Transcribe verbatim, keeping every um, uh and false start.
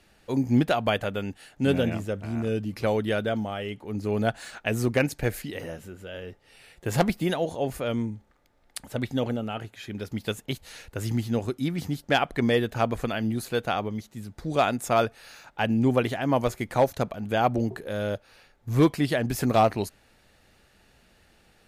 irgendein Mitarbeiter dann, ne, ja, dann ja. die Sabine, ja. die Claudia, der Mike und so, ne, also so ganz perfid, ey, das ist, ey, das habe ich denen auch auf, ähm, das habe ich denen auch in der Nachricht geschrieben, dass mich das echt, dass ich mich noch ewig nicht mehr abgemeldet habe von einem Newsletter, aber mich diese pure Anzahl an, nur weil ich einmal was gekauft habe, an Werbung, äh, wirklich ein bisschen ratlos.